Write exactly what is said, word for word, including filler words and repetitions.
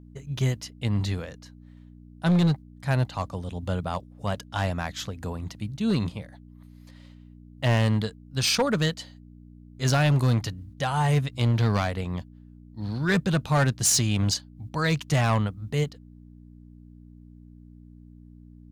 get into it, I'm going to kind of talk a little bit about what I am actually going to be doing here. And the short of it is I am going to dive into writing, rip it apart at the seams, break down bit